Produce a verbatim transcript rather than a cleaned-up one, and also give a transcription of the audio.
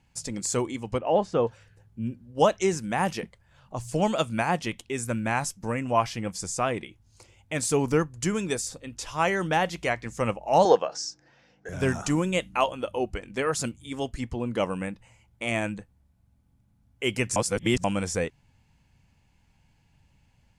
disgusting and so evil. But also, what is magic? A form of magic is the mass brainwashing of society. And so they're doing this entire magic act in front of all of us. Yeah. They're doing it out in the open. There are some evil people in government, and it gets... I'm going to say...